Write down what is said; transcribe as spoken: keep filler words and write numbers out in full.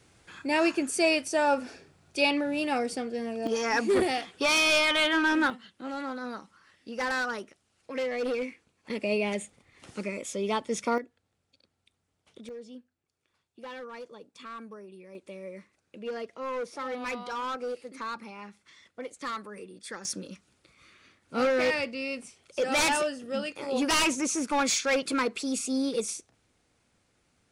Now we can say it's of Dan Marino or something like that. Yeah, yeah, yeah, yeah, no, no, no, no, no, no, no, no. You gotta, like, put it right here. Okay, guys. Okay, so you got this card, jersey. You gotta write, like, Tom Brady right there. It'd be like, oh, sorry, my dog ate the top half, but it's Tom Brady, trust me. All okay, right. dudes. So that was really cool. You guys, this is going straight to my P C. It's